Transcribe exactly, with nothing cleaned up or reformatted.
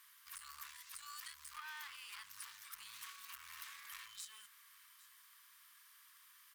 toi et à ton prix. Je